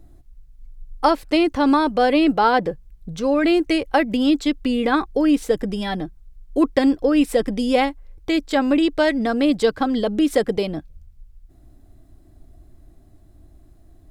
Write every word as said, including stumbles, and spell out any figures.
हफ्तें थमां ब'रें बाद, जोड़ें ते हड्डियें च पीड़ां होई सकदियां न, हुट्टन होई सकदी ऐ, ते चमड़ी पर नमें जखम लब्भी सकदे न।